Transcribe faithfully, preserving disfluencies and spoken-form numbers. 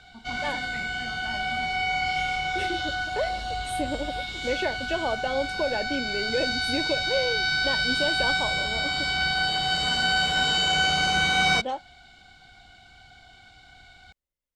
行，没事儿，正好当拓展地理的一个机会。那你现在想好了吗？好的。